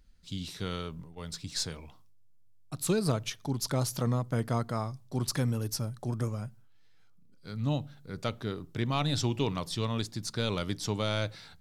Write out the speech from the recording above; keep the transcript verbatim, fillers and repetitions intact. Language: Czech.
vojenských sil. A co je zač kurdská strana P K K, kurdské milice, Kurdové? No, tak primárně jsou to nacionalistické, levicové